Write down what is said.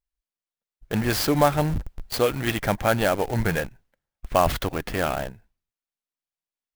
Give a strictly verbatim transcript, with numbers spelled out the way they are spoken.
Wenn wir es so machen, sollten wir die Kampagne aber umbenennen, warf Dorothea ein.